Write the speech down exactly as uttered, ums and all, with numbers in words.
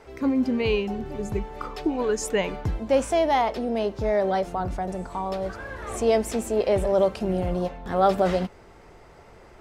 Coming to Maine was the coolest thing. They say that you make your lifelong friends in college. C M C C is a little community. I love living